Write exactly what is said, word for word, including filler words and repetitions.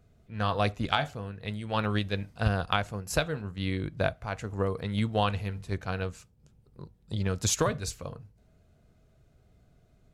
not like the iPhone, and you want to read the uh, iPhone seven review that Patrick wrote, and you want him to kind of, you know, destroy this phone.